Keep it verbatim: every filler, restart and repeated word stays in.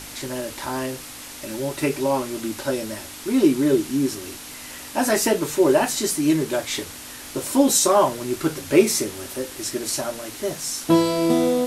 at a time, and it won't take long. You'll be playing that really, really easily. As I said before, that's just the introduction. The full song, when you put the bass in with it, is going to sound like this.